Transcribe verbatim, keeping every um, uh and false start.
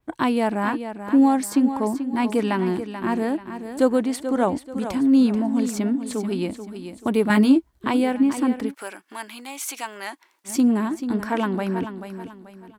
आय्यारआ कुंवर सिंहखौ नागिरलाङो आरो जगदीशपुराव बिथांनि महलसिम सौहैयो, अदेबानि आय्यारनि सान्थ्रिफोर मोनहैनाय सिगांनो सिंहआ ओंखारलांबायमोन।